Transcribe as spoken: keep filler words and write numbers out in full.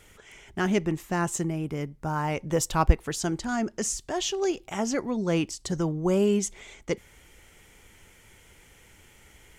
Now, I have been fascinated by this topic for some time, especially as it relates to the ways that